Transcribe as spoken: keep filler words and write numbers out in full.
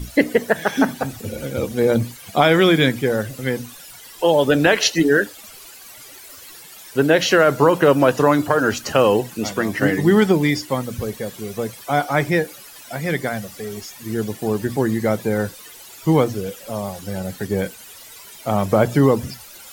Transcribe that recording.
Oh, man. I really didn't care. I mean, oh, the next year, the next year I broke up my throwing partner's toe in spring training. We, we were the least fun to play catch with. Like, I, I hit, I hit a guy in the face the year before, before you got there. Who was it? Oh man, I forget. Uh, but I threw a